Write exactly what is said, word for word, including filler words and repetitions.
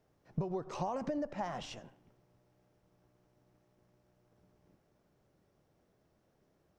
But we're caught up in the passion.